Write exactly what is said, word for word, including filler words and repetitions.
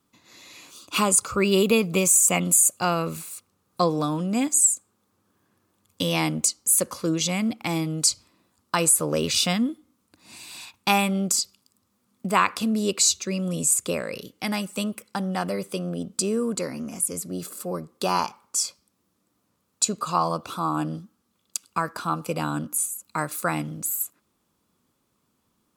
has created this sense of aloneness and seclusion and isolation. And that can be extremely scary. And I think another thing we do during this is we forget to call upon our confidants, our friends,